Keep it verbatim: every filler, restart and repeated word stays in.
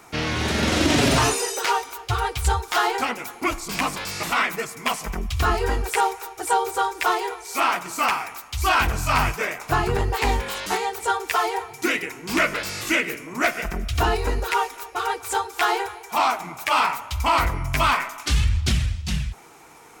Time to put some muscle behind this muscle. Fire in my soul, my soul's on fire. Side to side, side to side there. Fire in my hands, my hands on fire. Dig it, rip it, dig it, rip it. Fire in my heart, my heart's on fire. Heart and fire, heart and fire.